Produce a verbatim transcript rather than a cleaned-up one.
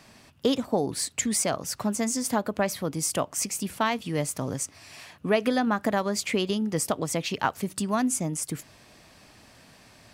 Eight holds, two sells. Consensus target price for this stock, sixty-five U S dollars. Regular market hours trading, the stock was actually up fifty-one cents to